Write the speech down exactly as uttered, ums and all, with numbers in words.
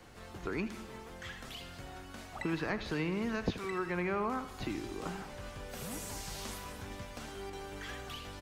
Three. Who's actually, that's who we're gonna go up to.